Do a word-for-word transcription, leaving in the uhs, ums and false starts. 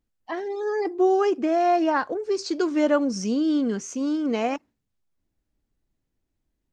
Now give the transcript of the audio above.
Ah, boa ideia! Um vestido verãozinho, assim, né?